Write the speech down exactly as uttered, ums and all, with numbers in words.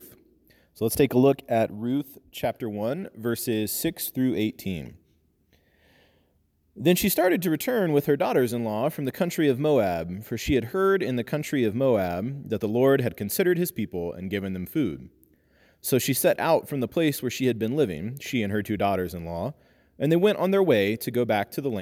So let's take a look at Ruth chapter one, verses six through eighteen. Then she started to return with her daughters-in-law from the country of Moab, for she had heard in the country of Moab that the Lord had considered his people and given them food. So she set out from the place where she had been living, she and her two daughters-in-law, and they went on their way to go back to the land